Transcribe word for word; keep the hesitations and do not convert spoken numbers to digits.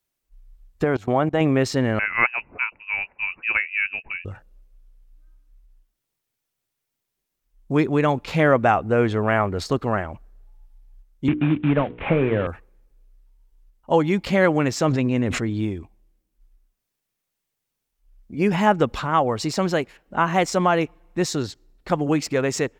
There's one thing missing in we we don't care about those around us. Look around. You, you you don't care. Oh, you care when it's something in it for you. You have the power. See, somebody's like, I had somebody, this was a couple weeks ago, they said,